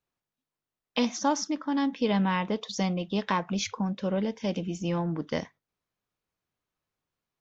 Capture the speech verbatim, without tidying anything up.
احساس میکنم پیرمرده تو زندگی قبلیش کنترل تلویزیون بوده.